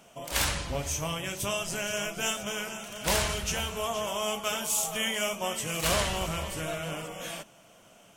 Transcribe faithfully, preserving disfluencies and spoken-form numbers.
با چای تازه دم با کباب استی ما چراحته